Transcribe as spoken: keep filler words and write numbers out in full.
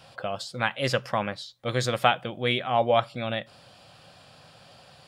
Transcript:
podcast, and that is a promise because of the fact that we are working on it